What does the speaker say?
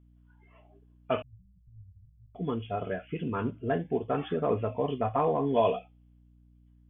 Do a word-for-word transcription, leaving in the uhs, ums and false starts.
El Congrés va començar reafirmant la importància dels acords de pau a Angola.